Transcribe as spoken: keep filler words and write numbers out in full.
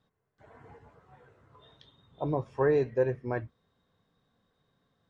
I'm afraid that if my